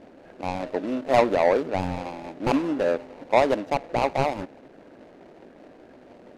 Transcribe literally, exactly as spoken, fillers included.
là cũng theo dõi và nắm được, có danh sách báo cáo